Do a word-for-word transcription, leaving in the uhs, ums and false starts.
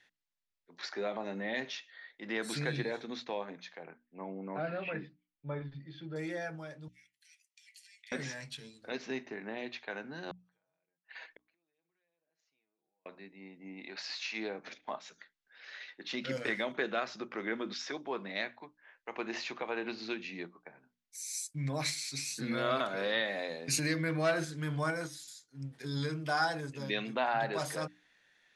Eu pesquisava na net e daí ia buscar Sim. direto nos torrents, cara. Não, não ah, não, mas, mas isso daí é... Uma, no... antes, internet ainda. Antes da internet, cara, não. O que eu lembro era assim, de, de, de, eu assistia... Nossa, eu tinha que é. pegar um pedaço do programa do Seu Boneco pra poder assistir o Cavaleiros do Zodíaco, cara. Nossa Senhora! Não, é... Isso seria memórias, memórias lendárias, da, lendárias do passado. Cara.